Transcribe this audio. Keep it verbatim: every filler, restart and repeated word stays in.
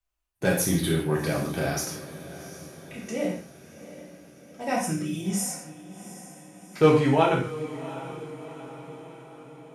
That seems to have worked out in the past. It did. I got some bees. So if you want to